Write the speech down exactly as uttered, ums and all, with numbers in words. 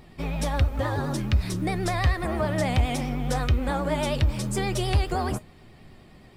내 맘은 원래 run away 즐기고 있